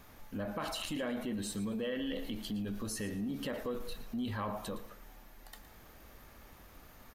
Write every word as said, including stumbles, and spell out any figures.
La particularité de ce modèle est qu'il ne possède ni capote ni hardtop.